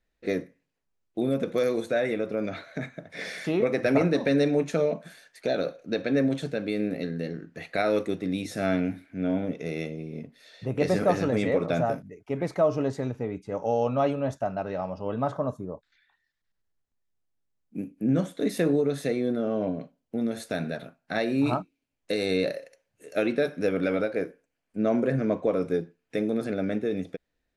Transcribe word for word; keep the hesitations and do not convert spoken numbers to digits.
que uno te puede gustar y el otro no. Sí, Porque también exacto. depende mucho, claro, depende mucho también el del pescado que utilizan, ¿no? Eh, ¿De qué ese, pescado ese es suele muy ser? O sea, importante. ¿de qué pescado suele ser el ceviche? ¿O no hay uno estándar, digamos, o el más conocido? N- No estoy seguro si hay uno, uno estándar. Ajá. Hay, eh, ahorita, de ver- la verdad que nombres no me acuerdo, te- tengo unos en la mente de mis